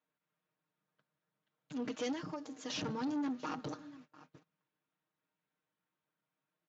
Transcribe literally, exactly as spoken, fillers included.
Где находится Шамонина Бабла?